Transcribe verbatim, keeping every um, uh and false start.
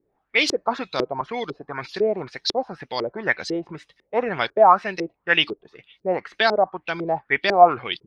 meistrid kasutavad oma suuruse demonstreerimiseks vastase poole küljega seismist, erinevaid peaasendeid ja liigutusi, näiteks pea raputamine või pea all hoidmine.